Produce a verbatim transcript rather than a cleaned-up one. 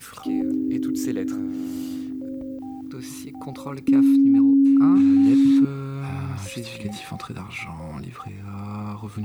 Et toutes ces lettres. Euh, dossier contrôle C A F numéro un. Euh, L E P, euh, justificatif entrée d'argent, livret A, revenu.